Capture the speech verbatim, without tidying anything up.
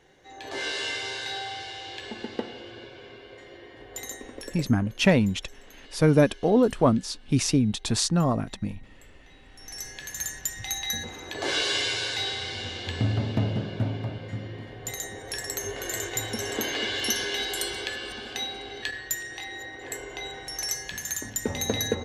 His manner changed, so that all at once he seemed to snarl at me.